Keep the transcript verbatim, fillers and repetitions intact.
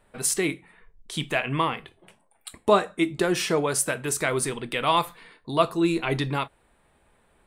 the state. Keep that in mind. But it does show us that this guy was able to get off. Luckily, I did not